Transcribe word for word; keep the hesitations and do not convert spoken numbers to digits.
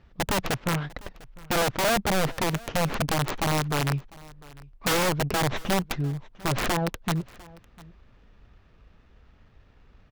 But that's a fact. And if I posted a case against anybody, I have against you two for assault and